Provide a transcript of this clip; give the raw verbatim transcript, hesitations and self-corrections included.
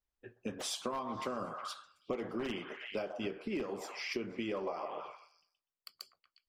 in strong terms, but agreed that the appeals should be allowed.